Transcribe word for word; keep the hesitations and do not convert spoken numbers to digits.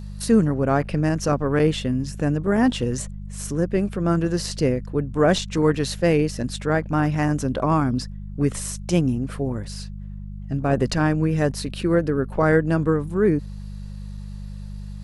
Sooner would I commence operations than the branches, slipping from under the stick, would brush George's face and strike my hands and arms with stinging force. And by the time we had secured the required number of roots,